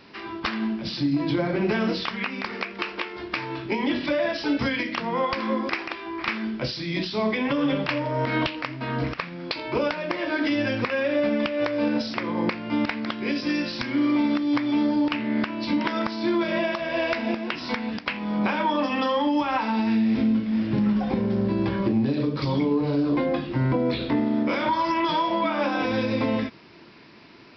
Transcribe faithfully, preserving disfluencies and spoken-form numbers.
I see you driving down the street in your fast and pretty car. I see you talking on your phone, but I never get a glance. No, is it too, too much to ask? I wanna know why you never call around.